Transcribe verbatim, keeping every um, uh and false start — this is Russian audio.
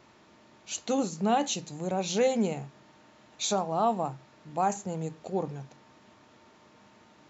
что значит выражение шалава баснями кормят